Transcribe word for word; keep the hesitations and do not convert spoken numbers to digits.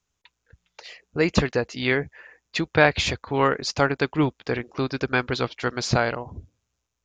Later that year, Tupac Shakur started a group that included the members of Dramacydal.